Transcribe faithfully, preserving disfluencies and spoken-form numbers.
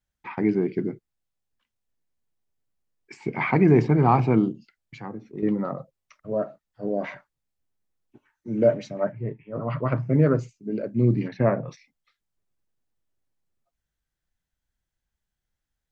حاجة زي كده. س- حاجة زي سن العسل، مش عارف ايه من ع- هو هو ح- لا مش عارف، هي هي واحد- واحدة ثانية بس للأبنودي، هي شاعر أصلا.